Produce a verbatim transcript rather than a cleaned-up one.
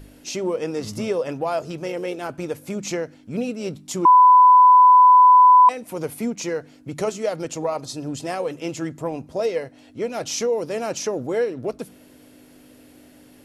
Shua in this deal, and while he may or may not be the future, you needed to and for the future, because you have Mitchell Robinson, who's now an injury-prone player, you're not sure, they're not sure where, what the